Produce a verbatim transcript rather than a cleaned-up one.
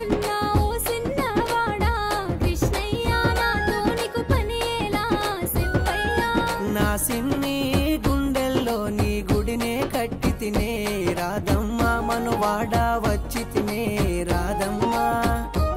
నా సిన్ని గుండెల్లో నీ గుడినే కట్టి తినే రాధమ్మ మనువాడ వచ్చి తినే రాధమ్మ.